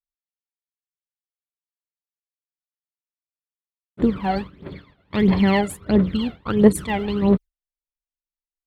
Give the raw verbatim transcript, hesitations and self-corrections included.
to help and has a deep understanding of